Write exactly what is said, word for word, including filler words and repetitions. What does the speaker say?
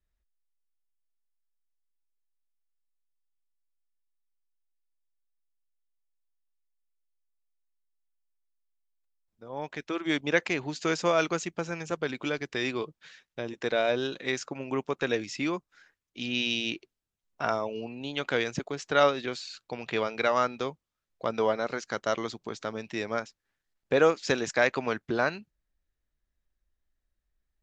No, qué turbio. Y mira que justo eso, algo así pasa en esa película que te digo. La literal es como un grupo televisivo y a un niño que habían secuestrado, ellos como que van grabando cuando van a rescatarlo supuestamente y demás. Pero se les cae como el plan